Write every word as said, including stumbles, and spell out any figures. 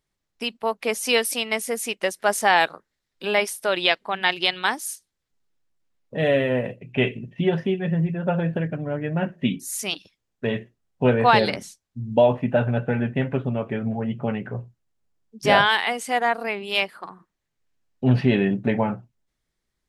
Tipo que sí o sí necesites pasar la historia con alguien más. Eh, que sí o sí necesitas hacer historia con alguien más, sí. Sí. Es- puede ser ¿Cuáles? Vox y Taz en la Torre del Tiempo, es uno que es muy icónico. Ya, Ya ese era re viejo. un sí, del Play One.